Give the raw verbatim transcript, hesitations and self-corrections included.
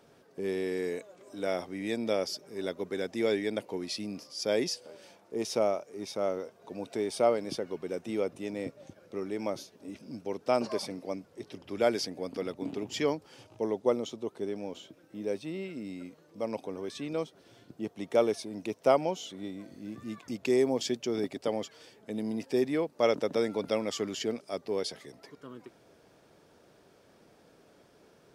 eh, las viviendas, eh, la cooperativa de viviendas Covicín seis. Esa, esa, como ustedes saben, esa cooperativa tiene problemas importantes en cuanto, estructurales en cuanto a la construcción, por lo cual nosotros queremos ir allí y vernos con los vecinos y explicarles en qué estamos y, y, y qué hemos hecho desde que estamos en el Ministerio para tratar de encontrar una solución a toda esa gente. Justamente.